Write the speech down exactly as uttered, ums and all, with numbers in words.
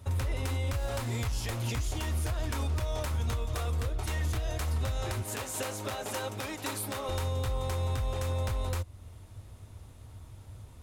Ищет хищница любовь, но в охоте жертва, принцесса с позабытых снов.